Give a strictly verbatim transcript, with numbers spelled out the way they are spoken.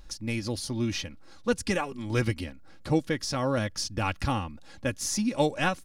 nasal solution. Let's get out and live again. Cofix R X dot com. That's C O F